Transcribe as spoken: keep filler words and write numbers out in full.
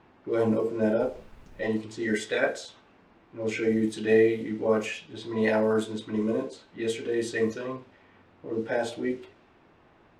Go ahead and open that up, and you can see your stats. And it'll show you today you watched this many hours and this many minutes. Yesterday, same thing. Over the past week,